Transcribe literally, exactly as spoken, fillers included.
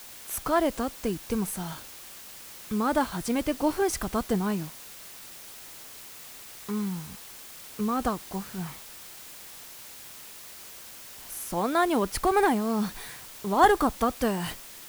疲れたって言ってもさ、まだ始めてごふんしか経ってないよ。うん、まだごふん。そんなに落ち込むなよ。悪かったって